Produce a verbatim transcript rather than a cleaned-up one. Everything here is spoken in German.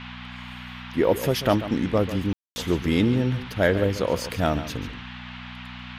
Die Opfer stammten überwiegend aus Slowenien, teilweise aus Kärnten.